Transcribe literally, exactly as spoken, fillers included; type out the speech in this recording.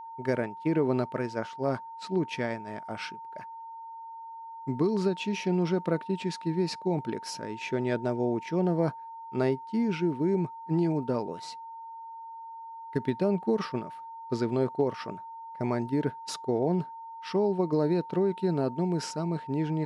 Гарантированно произошла случайная ошибка. Был зачищен уже практически весь комплекс, а еще ни одного ученого найти живым не удалось. Капитан Коршунов, позывной Коршун, командир СКООН, шел во главе тройки на одном из самых нижних